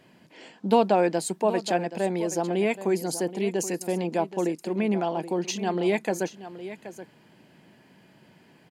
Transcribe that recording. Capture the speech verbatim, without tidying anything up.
Dodao je da su povećane premije za mlijeko, iznose trideset pfeniga po litru. Minimalna količina mlijeka za